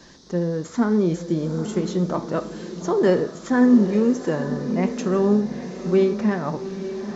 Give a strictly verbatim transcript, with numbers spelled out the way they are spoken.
The son is the nutrition doctor. So the son use the natural way kind of